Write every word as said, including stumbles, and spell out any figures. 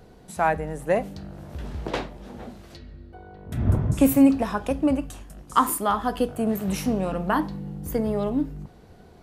Müsaadenizle. Kesinlikle hak etmedik. Asla hak ettiğimizi düşünmüyorum ben. Senin yorumun?